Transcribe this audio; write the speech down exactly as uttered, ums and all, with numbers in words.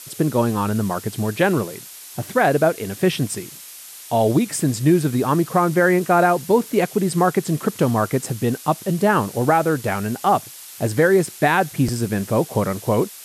what's been going on in the markets more generally, a thread about inefficiency. All week since news of the Omicron variant got out, both the equities markets and crypto markets have been up and down, or rather down and up, as various bad pieces of info, quote-unquote,